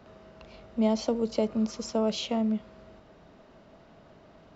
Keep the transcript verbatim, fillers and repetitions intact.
мясо в утятнице с овощами